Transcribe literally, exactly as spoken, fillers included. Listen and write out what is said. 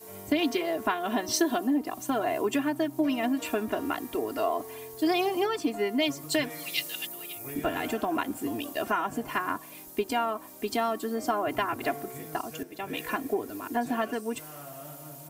陈玉洁反而很适合那个角色哎、欸，我觉得她这部应该是圈粉蛮多的哦，就是因为因为其实那这部演的很多演员本来就都蛮知名的，反而是她比较比较就是稍微大家比较不知道，就比较没看过的嘛，但是她这部